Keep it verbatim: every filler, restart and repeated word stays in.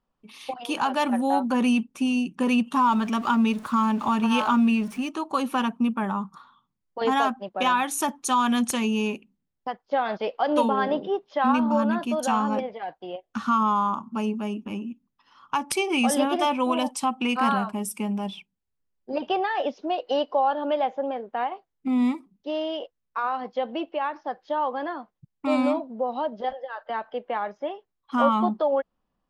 कोई कि नहीं फर्क अगर वो पड़ता। गरीब थी, गरीब था मतलब आमिर खान, और ये हाँ, अमीर थी, तो कोई फर्क नहीं पड़ा। कोई है ना? फर्क नहीं पड़ा। प्यार सच्चा होना चाहिए। सच्चा होना चाहिए और तो निभाने की चाह हो निभाने ना की तो राह चाहत। मिल जाती है। हाँ, वही वही वही। अच्छी थी और इसमें, लेकिन मतलब रोल इसमें, अच्छा प्ले कर रखा हाँ, है इसके अंदर। लेकिन ना इसमें एक और हमें लेसन मिलता है हम्म। कि आ जब भी प्यार सच्चा होगा ना तो हम्म। लोग बहुत जल जाते हैं आपके प्यार से और उसको हाँ। तोड़।